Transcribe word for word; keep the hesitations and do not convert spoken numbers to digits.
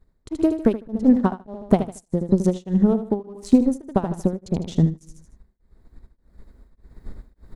to give frequent and heartfelt thanks to the physician who affords you his advice or attentions.